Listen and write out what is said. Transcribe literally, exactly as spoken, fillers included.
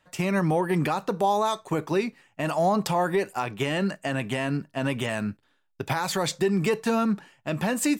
Tanner Morgan got the ball out quickly and on target again and again and again. The pass rush didn't get to him, and Penn State